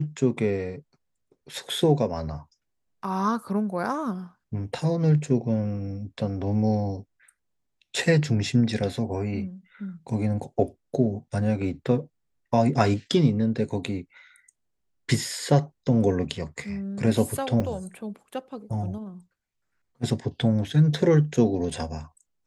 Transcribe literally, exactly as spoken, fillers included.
쪽에 숙소가 많아. 아, 그런 거야? 음, 타운홀 쪽은 일단 너무 최중심지라서 거의 응, 응. 거기는 거- 없고, 만약에 있더, 아, 아, 있긴 있는데 거기 비쌌던 걸로 기억해. 음, 그래서 비싸고 보통, 또 엄청 어, 복잡하겠구나. 그래서 보통 센트럴 쪽으로 잡아.